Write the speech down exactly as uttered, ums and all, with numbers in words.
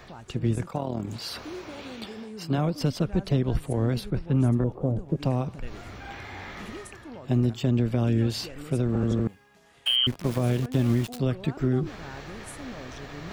to be the columns. So now it sets up a table for us with the number across the top and the gender values for the row. We provide, again, we select a group